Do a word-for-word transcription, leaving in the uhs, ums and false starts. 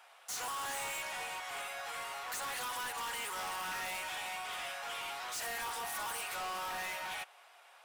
Slide, cause I got my money right. Said I'm a funny guy.